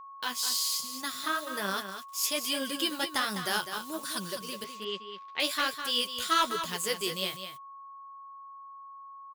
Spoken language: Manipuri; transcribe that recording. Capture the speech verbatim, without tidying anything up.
ꯑꯁ, ꯅꯍꯥꯛꯅ ꯁꯦꯗ꯭ꯌꯨꯜꯗꯨꯒꯤ ꯃꯇꯥꯡꯗ ꯑꯃꯨꯛ ꯍꯪꯂꯛꯂꯤꯕꯁꯤ ꯑꯩꯍꯥꯛꯇꯤ ꯊꯥꯕꯨ ꯊꯥꯖꯗꯦꯅꯦ!